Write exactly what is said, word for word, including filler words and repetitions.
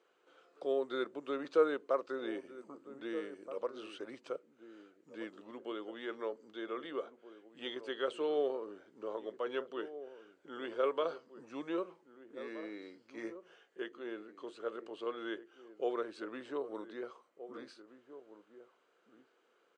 con, desde el punto de vista de parte de, de la parte socialista del grupo de gobierno del Oliva. Y en este caso nos acompañan pues Luis Alba junior, eh, que es el, el concejal responsable de Obras y Servicios. Buenos días, Luis.